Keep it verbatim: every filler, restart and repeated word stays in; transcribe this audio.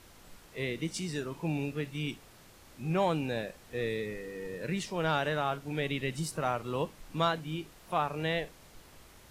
eh, decisero comunque di non eh, risuonare l'album e riregistrarlo, ma di farne